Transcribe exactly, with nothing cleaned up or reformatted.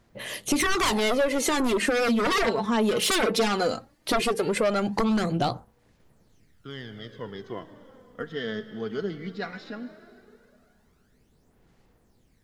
其实我感觉就是像你说的游览文化也是有这样的，就是怎么说呢，功能的。对，没错没错，而且我觉得瑜伽相